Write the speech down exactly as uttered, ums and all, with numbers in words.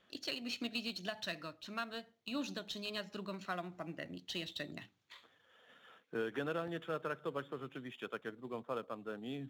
I chcielibyśmy wiedzieć dlaczego. Czy mamy już do czynienia z drugą falą pandemii, czy jeszcze nie? Generalnie trzeba traktować to rzeczywiście tak jak drugą falę pandemii.